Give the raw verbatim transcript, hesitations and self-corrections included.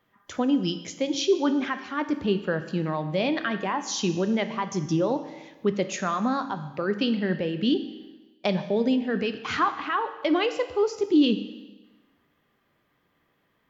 twenty weeks, then she wouldn't have had to pay for a funeral. Then I guess she wouldn't have had to deal with the trauma of birthing her baby and holding her baby. How, how am I supposed to be